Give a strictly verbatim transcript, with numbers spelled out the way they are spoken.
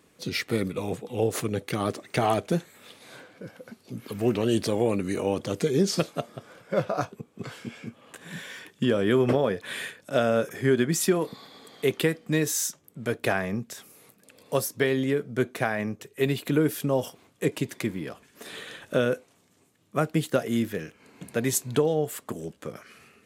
Ze spelen met over, over een kaart, kaarten. Dat moet dan niet te raden wie oud dat is. Ja, heel mooi. Uh, Hör wist je, ik heb niet bekend, Ostbelgië bekend, en ik geloof nog, ik heb geweer. Uh, wat mich da ewel, dat is Dorfgruppe.